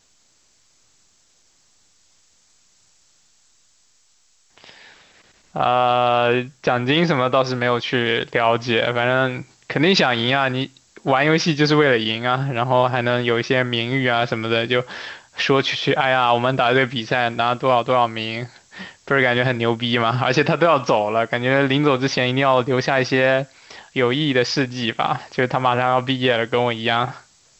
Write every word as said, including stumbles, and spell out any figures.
呃，奖金什么倒是没有去了解，反正肯定想赢啊！你玩游戏就是为了赢啊，然后还能有一些名誉啊什么的，就说出去，哎呀，我们打这个比赛拿多少多少名，不是感觉很牛逼吗？而且他都要走了，感觉临走之前一定要留下一些有意义的事迹吧，就是他马上要毕业了，跟我一样。